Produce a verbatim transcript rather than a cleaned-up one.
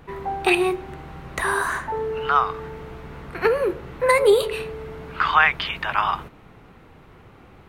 えっとなあ。うん、何？声聞いたら